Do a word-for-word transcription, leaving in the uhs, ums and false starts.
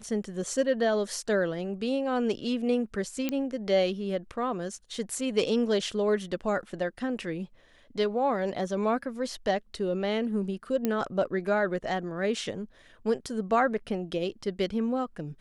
into the citadel of Stirling, being on the evening preceding the day he had promised should see the English lords depart for their country, De Warenne, as a mark of respect to a man whom he could not but regard with admiration, went to the Barbican gate to bid him welcome.